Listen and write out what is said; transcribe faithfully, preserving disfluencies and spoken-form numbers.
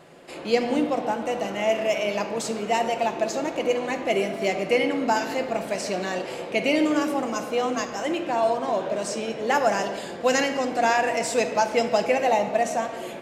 Y es muy importante tener eh, la posibilidad de que las personas que tienen una experiencia, que tienen un bagaje profesional, que tienen una formación académica o no, pero sí laboral, puedan encontrar eh, su espacio en cualquiera de las empresas